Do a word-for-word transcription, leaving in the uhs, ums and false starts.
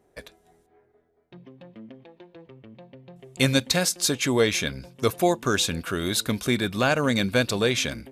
In the test situation, the four-person crews completed laddering and ventilation,